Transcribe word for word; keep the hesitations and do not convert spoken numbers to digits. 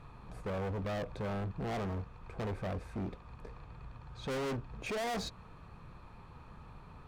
throw of about, uh, I don't know, twenty-five feet. So we're just